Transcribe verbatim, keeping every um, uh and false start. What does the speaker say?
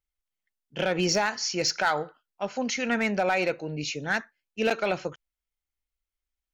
Revisar, si escau, el funcionament de l'aire condicionat i la calefacció.